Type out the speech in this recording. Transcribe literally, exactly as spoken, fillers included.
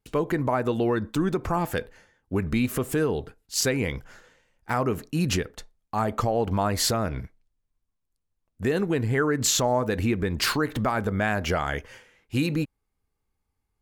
spoken by the Lord through the prophet would be fulfilled, saying, "Out of Egypt I called my son." Then when Herod saw that he had been tricked by the Magi, he became